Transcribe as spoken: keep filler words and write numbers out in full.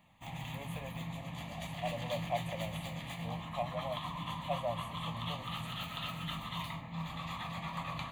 görsel efektin arabalar parçalansın, o kahraman kazansın, sonunda o